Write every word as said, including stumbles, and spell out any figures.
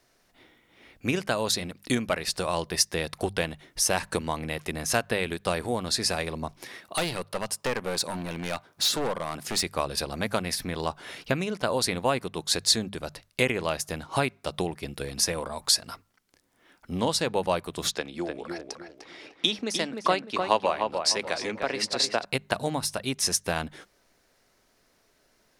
Miltä osin ympäristöaltisteet, kuten sähkömagneettinen säteily tai huono sisäilma, aiheuttavat terveysongelmia suoraan fysikaalisella mekanismilla ja miltä osin vaikutukset syntyvät erilaisten haittatulkintojen seurauksena? Nocebo-vaikutusten juuret. Ihmisen kaikki havainnot sekä ympäristöstä että omasta itsestään